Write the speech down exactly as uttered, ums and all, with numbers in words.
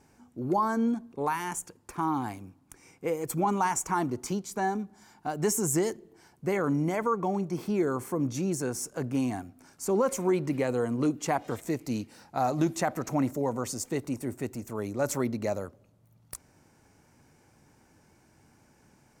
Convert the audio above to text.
One last time. It's one last time to teach them. Uh, this is it. They are never going to hear from Jesus again. So let's read together in Luke chapter fifty, uh, Luke chapter twenty-four, verses fifty through fifty-three. Let's read together.